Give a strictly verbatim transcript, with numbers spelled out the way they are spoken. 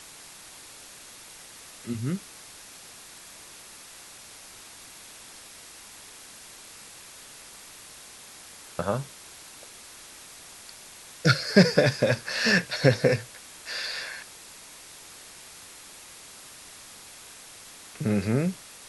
Ujú. Ajá. Ujú.